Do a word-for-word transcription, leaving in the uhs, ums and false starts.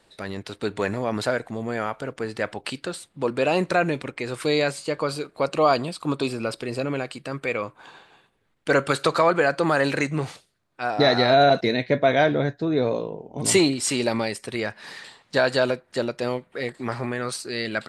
España, entonces pues bueno, vamos a ver cómo me va, pero pues de a poquitos volver a adentrarme, porque eso fue hace ya cos- cuatro años, como tú dices, la experiencia no me la quitan, pero, pero pues toca volver a tomar el ritmo. Ya, A- a- ya tienes que pagar los estudios o o no. sí, sí, la maestría, ya, ya la, ya la tengo eh, más o menos, eh, la